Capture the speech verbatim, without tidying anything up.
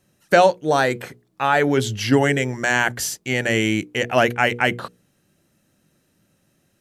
felt like I was joining Max in a like I I